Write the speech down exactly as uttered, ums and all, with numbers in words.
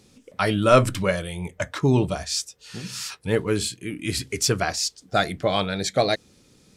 I loved wearing a cool vest. Mm. And it was, it's a vest that you put on and it's got like